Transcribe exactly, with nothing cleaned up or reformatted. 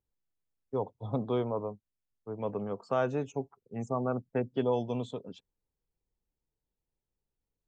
Yok, duymadım. Duymadım, yok. Sadece çok insanların tepkili olduğunu sö-